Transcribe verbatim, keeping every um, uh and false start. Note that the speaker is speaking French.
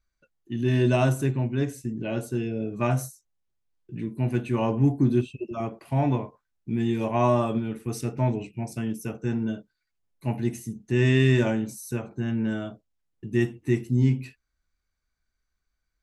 Il est là assez complexe, il est assez euh, vaste. Du coup, en fait, il y aura beaucoup de choses à apprendre, mais il y aura, mais il faut s'attendre, je pense, à une certaine complexité, à une certaine euh, des techniques